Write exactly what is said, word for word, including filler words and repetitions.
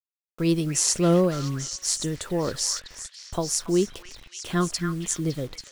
breathing slow and stertorous, pulse weak, countenance livid.